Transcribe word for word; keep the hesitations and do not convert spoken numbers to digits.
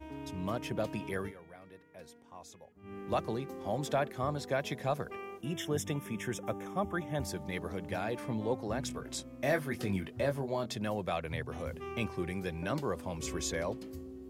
as much about the area around it as possible. Luckily, Homes dot com has got you covered. Each listing features a comprehensive neighborhood guide from local experts. Everything you'd ever want to know about a neighborhood, including the number of homes for sale,